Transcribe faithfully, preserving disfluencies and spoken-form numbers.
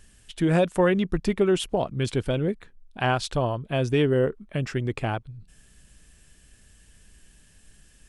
"To head for any particular spot, Mister Fenwick?" asked Tom as they were entering the cabin.